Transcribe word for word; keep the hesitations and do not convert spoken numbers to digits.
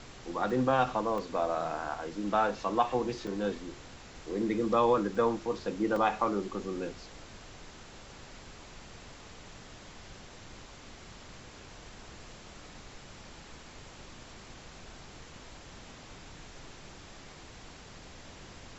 وبعدين بقى خلاص بقى عايزين بقى يصلحوا نسيوا الناس دي، واند جيم بقى هو اللي اداهم فرصه جديده بقى يحاولوا ينقذوا الناس.